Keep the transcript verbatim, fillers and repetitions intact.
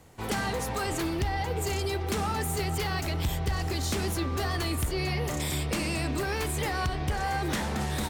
Таюсь по земле, где не просит ягод. Так хочу тебя найти и быть рядом.